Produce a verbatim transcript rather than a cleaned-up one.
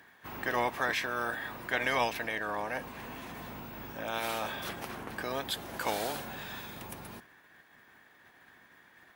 Good oil pressure. Got a new alternator on it. Uh, coolant's cold.